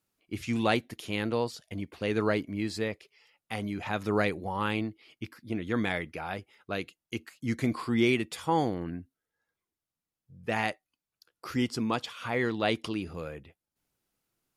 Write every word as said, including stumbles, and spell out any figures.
if you light the candles and you play the right music and you have the right wine, it, you know, you're a married guy, like it, you can create a tone that creates a much higher likelihood